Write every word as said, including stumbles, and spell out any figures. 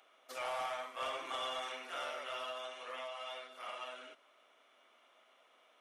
Sarva Mangalam Rakan